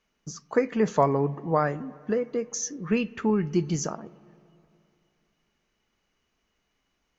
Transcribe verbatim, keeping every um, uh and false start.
was quickly followed while Playtex retooled the design.